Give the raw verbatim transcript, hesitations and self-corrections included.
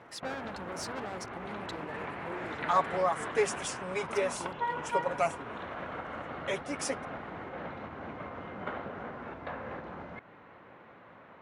Experimental with civilized community life. Από αυτές τις νίκες στο πρωτάθλημα. Εκεί ξεκινάει.